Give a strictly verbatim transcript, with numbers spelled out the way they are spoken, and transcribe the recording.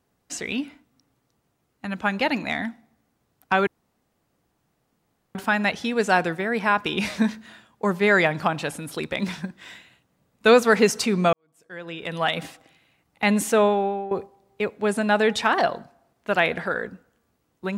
And upon getting there, I would find that he was either very happy or very unconscious and sleeping. Those were his two modes early in life. And so it was another child that I had heard